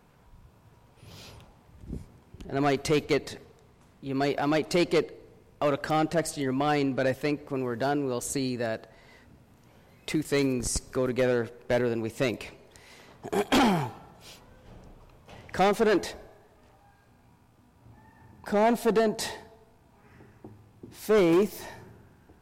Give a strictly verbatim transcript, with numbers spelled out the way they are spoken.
And I might take it, you might, I might take it out of context in your mind, but I think when we're done, we'll see that two things go together better than we think. Confident, confident faith